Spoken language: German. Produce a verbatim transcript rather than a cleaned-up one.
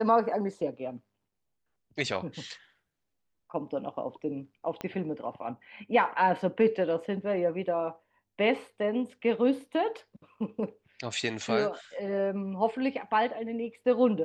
Den mache ich eigentlich sehr gern. Ich auch. Kommt dann auch auf, den, auf die Filme drauf an. Ja, also bitte, da sind wir ja wieder bestens gerüstet. Auf jeden Fall. Für, ähm, hoffentlich bald eine nächste Runde.